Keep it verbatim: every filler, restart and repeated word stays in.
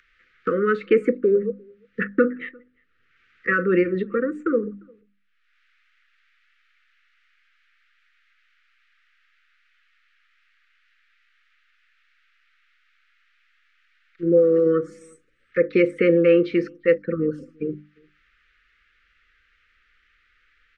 Então, acho que esse povo é a dureza de coração. Nossa, que excelente isso que você trouxe.